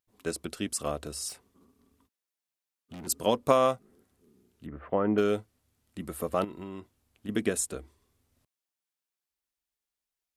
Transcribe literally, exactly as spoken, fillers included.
des Betriebsrates. Liebes Brautpaar, liebe Freunde, liebe Verwandten, liebe Gäste.